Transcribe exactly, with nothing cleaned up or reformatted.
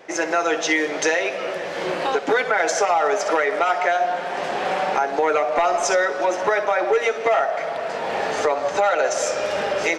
It's another June day. The broodmare sire is Grey Maca, and Moyloch Bouncer was bred by William Burke from Thurles in